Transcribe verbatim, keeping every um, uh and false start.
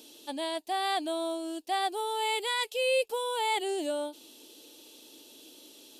あなたの歌声が聞こえるよ。